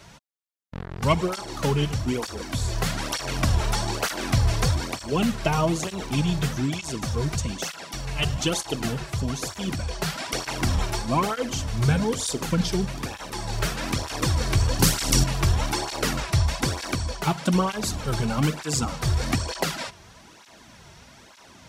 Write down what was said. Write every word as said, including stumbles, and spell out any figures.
Rubber-coated wheel grips. one thousand eighty degrees of rotation. Adjustable force feedback. Large metal sequential pad. Optimized ergonomic design.